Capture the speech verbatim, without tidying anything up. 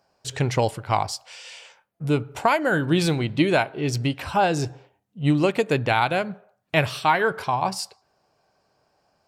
control for cost. The primary reason we do that is because you look at the data and higher cost